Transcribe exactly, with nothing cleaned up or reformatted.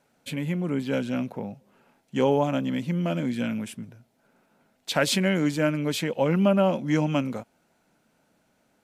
자신의 힘을 의지하지 않고 여호와 하나님의 힘만 의지하는 것입니다. 자신을 의지하는 것이 얼마나 위험한가.